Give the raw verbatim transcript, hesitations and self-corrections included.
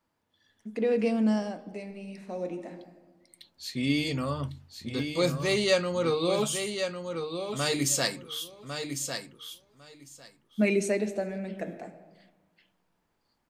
Creo que es una de mis favoritas. Sí, no. Sí, Después no. de ella, número dos, de ella, número dos, Miley Cyrus. Miley Cyrus. Miley Cyrus. Miley Cyrus también me encanta.